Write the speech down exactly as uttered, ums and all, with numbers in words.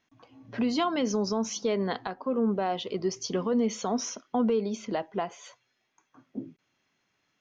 Plusieurs maisons anciennes à colombages et de style Renaissance embellissent la place.